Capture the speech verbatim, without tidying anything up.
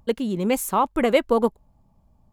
இனிமே சாப்பிடவே போக